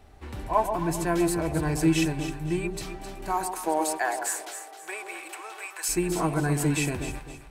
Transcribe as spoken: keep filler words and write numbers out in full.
of a mysterious organization named Task Force X. Maybe it will be the same organization.